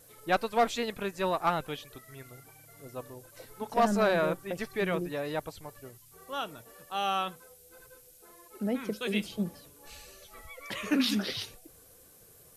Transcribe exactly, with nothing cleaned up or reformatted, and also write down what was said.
Я тут вообще не проделал. А, точно, тут мина. Я забыл. Ну, класса, да, иди вперед, я, я посмотрю. Ладно. А... Дайте М, что здесь?